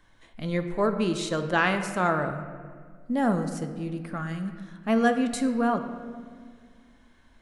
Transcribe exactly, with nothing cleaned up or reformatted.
and your poor Beast shall die of sorrow." "No," said Beauty, crying, "I love you too well